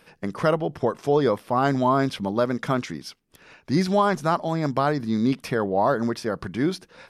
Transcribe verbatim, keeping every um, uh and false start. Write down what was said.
incredible portfolio of fine wines from eleven countries. These wines not only embody the unique terroir in which they are produced,